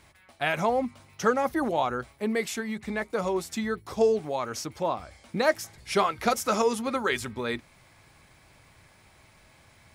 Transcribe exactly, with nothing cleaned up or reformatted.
At home, turn off your water and make sure you connect the hose to your cold water supply. Next, Sean cuts the hose with a razor blade